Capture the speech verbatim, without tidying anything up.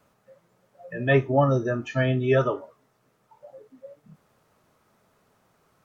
and make one of them train the other one.